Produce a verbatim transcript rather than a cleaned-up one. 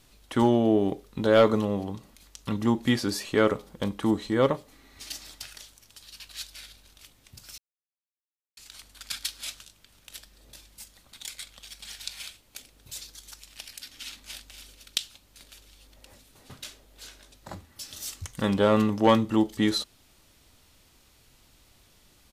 two diagonal blue pieces here and two here. And then one blue piece.